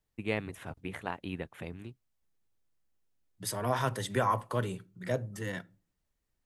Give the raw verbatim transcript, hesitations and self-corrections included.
جامد فبيخلع ايدك، فاهمني؟ بصراحة تشبيه عبقري بجد.